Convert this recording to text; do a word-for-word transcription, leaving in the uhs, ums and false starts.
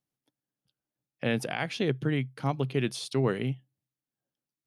And it's actually a pretty complicated story.